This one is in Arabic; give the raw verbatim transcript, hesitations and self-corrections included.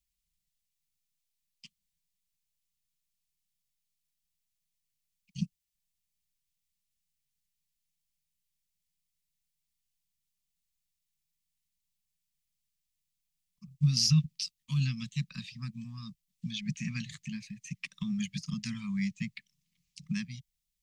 بالظبط، ولما تبقى في مجموعة مش بتقبل اختلافاتك أو مش بتقدر هويتك، ده